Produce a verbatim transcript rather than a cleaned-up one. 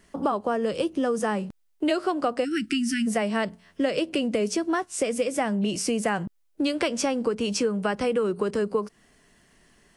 bỏ qua lợi ích lâu dài. Nếu không có kế hoạch kinh doanh dài hạn, lợi ích kinh tế trước mắt sẽ dễ dàng bị suy giảm. Những cạnh tranh của thị trường và thay đổi của thời cuộc